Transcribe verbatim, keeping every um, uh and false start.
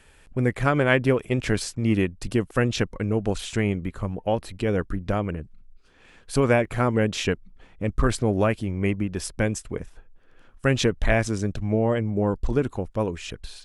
When the common ideal interests needed to give friendship a noble strain become altogether predominant, so that comradeship and personal liking may be dispensed with, friendship passes into more and more political fellowships.